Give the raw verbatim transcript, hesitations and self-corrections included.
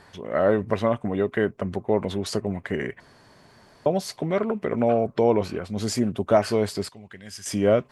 Hay personas como yo que tampoco nos gusta como que vamos a comerlo, pero no todos los días. No sé si en tu caso esto es como que necesidad